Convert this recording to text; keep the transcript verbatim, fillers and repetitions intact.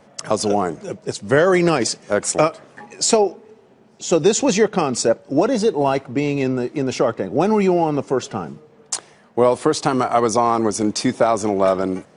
How's the wine? Uh, it's very nice. Excellent. Uh, so, so this was your concept. What is it like being in the in the Shark Tank? When were you on the first time? Well, first time I was on was in two thousand eleven.